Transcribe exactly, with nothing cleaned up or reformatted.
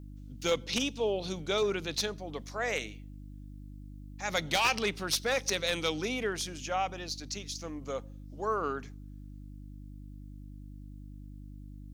the people who go to the temple to pray have a godly perspective, and the leaders whose job it is to teach them the Word